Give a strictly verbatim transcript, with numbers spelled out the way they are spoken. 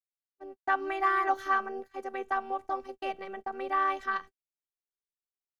มันจำไม่ได้แล้วค่ะ มัน ใครจะไปจำว่าซองแพ็กเกจไหน มันจำไม่ได้ค่ะ